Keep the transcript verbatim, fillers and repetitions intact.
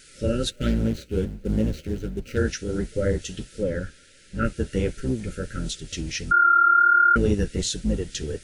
Clause finally stood, the ministers of the church were required to declare, not that they approved of her constitution, merely that they submitted to it,